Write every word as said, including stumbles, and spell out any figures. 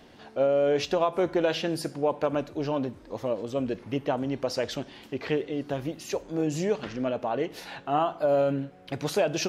Euh, je te rappelle que la chaîne, c'est pouvoir permettre aux gens, enfin aux hommes d'être déterminés, passer à l'action et créer ta vie sur mesure. J'ai du mal à parler. Hein. Euh, et pour ça, il y a deux choses.